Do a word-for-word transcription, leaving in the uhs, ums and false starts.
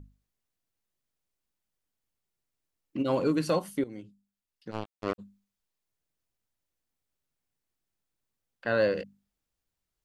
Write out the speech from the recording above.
Não, eu vi só o filme. Ah, cara,